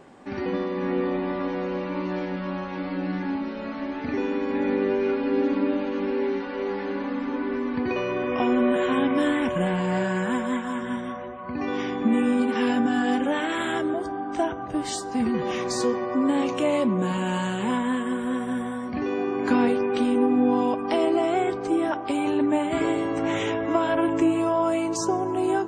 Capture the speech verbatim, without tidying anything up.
Pystyn sut näkemään. Kaikki nuo eleet ja ilmeet vartioin sun joka